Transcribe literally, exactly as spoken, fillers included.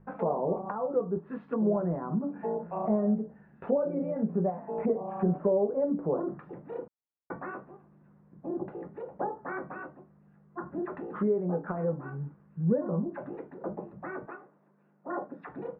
out of the System one M and plug it into that pitch control input. Creating a kind of rhythm.